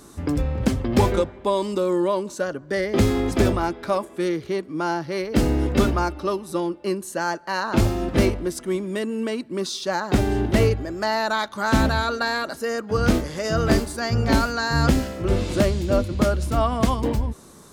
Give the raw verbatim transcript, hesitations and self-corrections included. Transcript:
Woke up on the wrong side of bed, spilled my coffee, hit my head, put my clothes on inside out, made me scream and made me shout, made me mad, I cried out loud, I said what the hell, and sang out loud. Blues ain't nothing but a song.